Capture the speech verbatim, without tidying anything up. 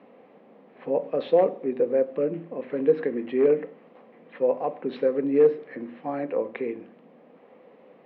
For assault with a weapon, offenders can be jailed for up to seven years and fined or caned.